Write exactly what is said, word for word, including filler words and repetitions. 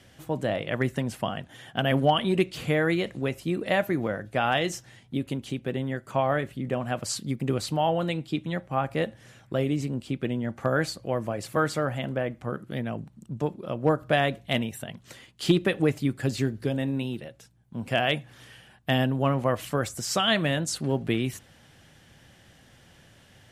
day. Everything's fine. And I want you to carry it with you everywhere. Guys, you can keep it in your car. If you don't have a, you can do a small one that you can keep in your pocket. Ladies, you can keep it in your purse or vice versa, handbag, per, you know, book, a work bag, anything. Keep it with you because you're going to need it. Okay. And one of our first assignments will be